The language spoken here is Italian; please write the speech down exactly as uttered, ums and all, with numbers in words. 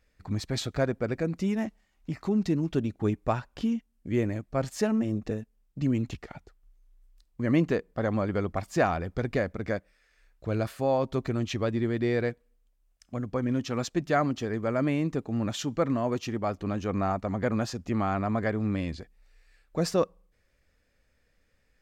Come spesso accade per le cantine, il contenuto di quei pacchi viene parzialmente dimenticato. Ovviamente parliamo a livello parziale, perché? Perché quella foto che non ci va di rivedere, quando poi meno ce l'aspettiamo, ci arriva alla mente come una supernova e ci ribalta una giornata, magari una settimana, magari un mese. Questo